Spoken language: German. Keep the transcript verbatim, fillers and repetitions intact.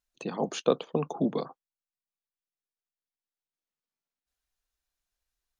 Die Hauptstadt von Kuba.